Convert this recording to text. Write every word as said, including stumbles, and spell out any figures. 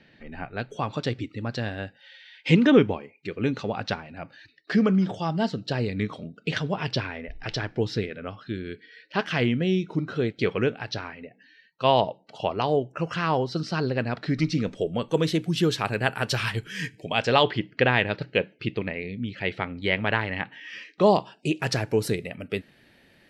นะฮะและความเข้าใจผิดเนี่ยมันจะเห็นกันบ่อยๆเกี่ยวกับเรื่องคำว่าอาจายนะครับคือมันมีความน่าสนใจอย่างนึงของไอ้คำว่าอาจายเนี่ยอาจายโปรเซสอะเนาะคือถ้าใครไม่คุ้นเคยเกี่ยวกับเรื่องอาจายเนี่ยก็ขอเล่าคร่าวๆสั้นๆแล้วกันครับคือจริงๆกับผมก็ไม่ใช่ผู้เชี่ยวชาญทางด้านอาจายผมอาจจะเล่าผิดก็ได้นะครับถ้าเกิดผิดตรงไหนมีใครฟังแย้งมาได้นะฮะก็ไอ้อาจายโปรเซสเนี่ยมันเป็น